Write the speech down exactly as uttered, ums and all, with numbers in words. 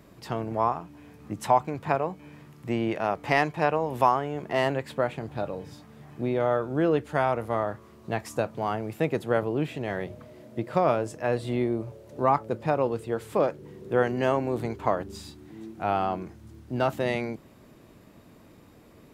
tone wah, the talking pedal, the uh, pan pedal, volume, and expression pedals. We are really proud of our Next Step line. We think it's revolutionary because as you rock the pedal with your foot, there are no moving parts. Um, nothing